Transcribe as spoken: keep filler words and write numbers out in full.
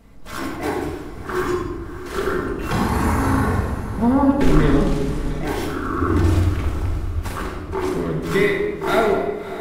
Oh, qué miedo. ¿Por qué hago?